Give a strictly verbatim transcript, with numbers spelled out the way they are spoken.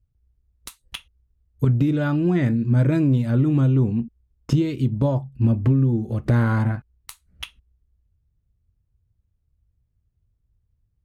Odilo angwen ma rangi alum alum tye i bok ma bulu otara.